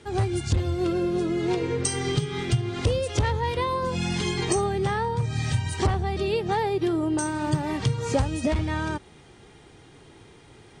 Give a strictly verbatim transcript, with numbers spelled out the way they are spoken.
सम्झना